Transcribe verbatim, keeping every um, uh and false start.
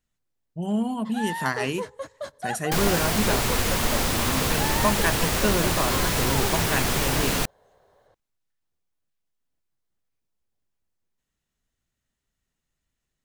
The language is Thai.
อ๋อพี่สายสายไซเบอร์นะที่แบบเป็นป้องกันแฮกเกอร์หรือเปล่าแล้วก็เขียนระบบป้องกันใช่ไหมพี่